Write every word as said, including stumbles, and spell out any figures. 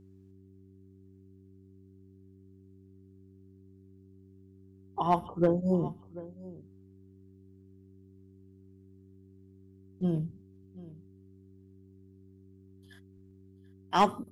아, 그래. 아, 그래. 응. 응. 아,